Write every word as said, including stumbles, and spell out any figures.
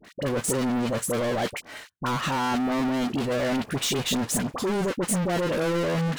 eliciting me this little, like, aha moment, either an appreciation of some clue that was embedded earlier in the